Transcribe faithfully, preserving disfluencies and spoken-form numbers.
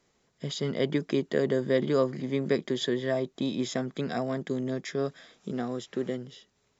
as an educator the value of giving back to society is something I want to nurture in our students